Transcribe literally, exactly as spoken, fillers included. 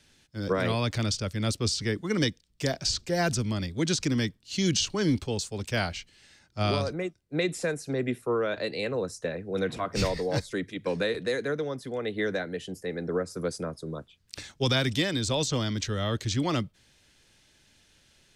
and, right. and all that kind of stuff. You're not supposed to say, we're going to make scads of money. We're just going to make huge swimming pools full of cash. Uh, well, it made made sense maybe for uh, an analyst day when they're talking to all the Wall Street people. They they're, they're the ones who want to hear that mission statement. The rest of us, not so much. Well, that again is also amateur hour because you want to